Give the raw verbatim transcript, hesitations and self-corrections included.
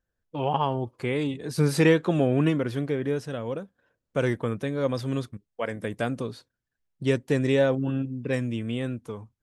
Wow, ok. Eso sería como una inversión que debería hacer ahora, para que cuando tenga más o menos como cuarenta y tantos, ya tendría un rendimiento.